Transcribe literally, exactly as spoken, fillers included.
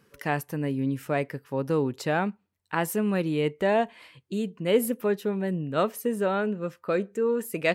подкаста на Unify Какво да уча. Аз съм Мариета и днес започваме нов сезон, в който сега